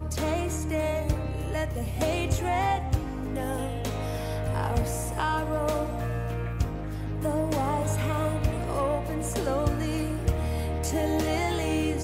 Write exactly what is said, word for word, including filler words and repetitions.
Taste it, let the hatred numb our sorrow. The wise hand opens slowly to lilies.